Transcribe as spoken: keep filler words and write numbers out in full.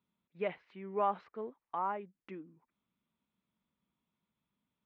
Yes, you rascal, I do.